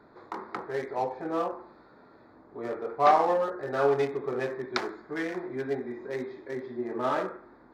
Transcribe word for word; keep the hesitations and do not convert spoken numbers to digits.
Okay, it's optional. We have the power, and now we need to connect it to the screen using this H D M I.